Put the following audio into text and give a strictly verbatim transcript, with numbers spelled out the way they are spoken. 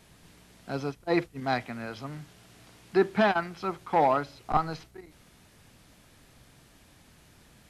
as a safety mechanism depends, of course, on the speed.